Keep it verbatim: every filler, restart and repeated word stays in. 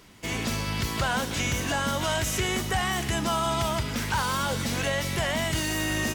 紛らわしてても溢れてる